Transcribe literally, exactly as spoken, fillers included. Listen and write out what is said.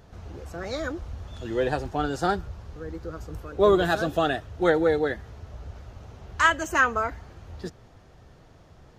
Yes, I am. Are you ready to have some fun in the sun? Ready to have some fun. Where we're gonna have sun? some fun at? Where, where, where? At the sandbar. Just